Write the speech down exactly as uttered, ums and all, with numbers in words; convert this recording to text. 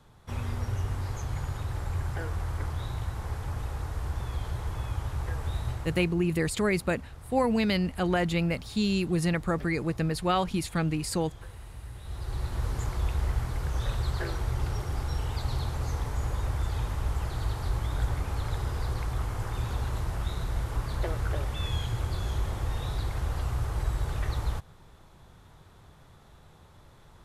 that they believe their stories, but four women alleging that he was inappropriate with them as well. He's from the Seoul.